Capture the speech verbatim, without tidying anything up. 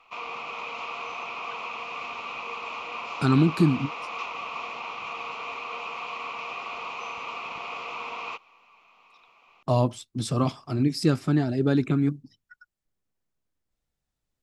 انا ممكن. اه بص- بصراحه انا نفسي افاني على ايه بقى لي كام يوم.